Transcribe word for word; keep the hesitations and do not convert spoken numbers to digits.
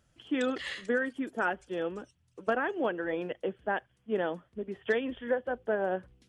Cute, very cute costume. But I'm wondering if that's, you know, maybe strange to dress up uh,